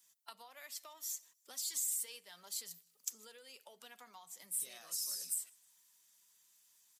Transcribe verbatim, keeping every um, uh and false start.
about our spouse, let's just say them. Let's just literally open up our mouths and say yes. those words.